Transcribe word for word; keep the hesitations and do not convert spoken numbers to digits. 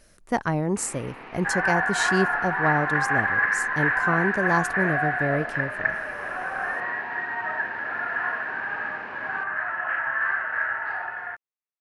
the iron safe and took out the sheaf of Wilder's letters and conned the last one over very carefully.